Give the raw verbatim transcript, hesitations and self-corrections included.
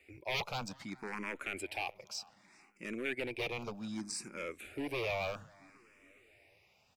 all kinds of people on all kinds of topics. And we're going to get in the weeds of who they are,